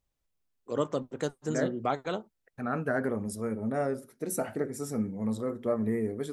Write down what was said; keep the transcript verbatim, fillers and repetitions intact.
جربت قبل كده تنزل لعبت. بعجله؟ كان عندي عجله وانا صغير، انا كنت لسه احكي لك اساسا وانا صغير كنت بعمل ايه يا باشا.